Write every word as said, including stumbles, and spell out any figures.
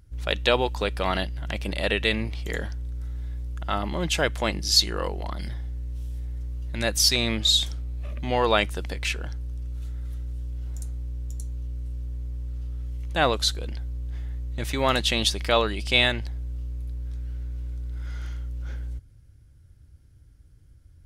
If I double click on it, I can edit in here. Um, I'm going to try zero point zero one, and that seems more like the picture. That looks good. If you want to change the color, you can.